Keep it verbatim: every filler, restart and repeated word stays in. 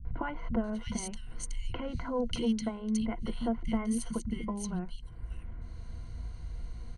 Twice Thursday, Kate hoped in vain that the suspense would be over.